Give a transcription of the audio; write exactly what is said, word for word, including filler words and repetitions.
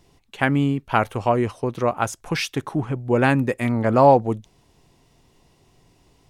کمی پرتوهای خود را از پشت کوه بلند انقلاب و